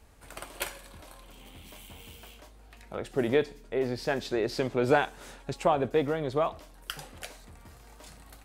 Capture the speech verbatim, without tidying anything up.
That looks pretty good. It is essentially as simple as that. Let's try the big ring as well.